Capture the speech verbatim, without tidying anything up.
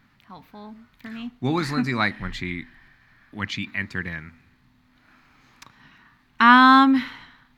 helpful for me. What was Lindsay like when she when she entered in? Um,